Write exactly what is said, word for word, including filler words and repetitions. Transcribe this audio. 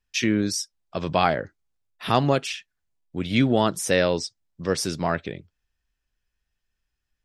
shoes of a buyer. How much would you want sales versus marketing?